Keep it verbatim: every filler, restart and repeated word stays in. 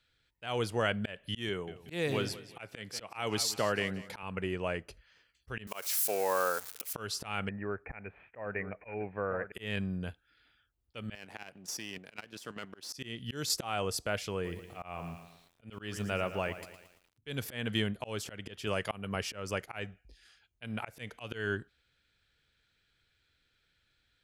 that was where I met you. Yeah, was yeah. I think so. I was starting comedy like pretty much for the first time, and you were kind of starting over in the Manhattan scene. And I just remember seeing your style, especially, um, and the reason that I've like been a fan of you and always try to get you like onto my shows. Like I, and I think other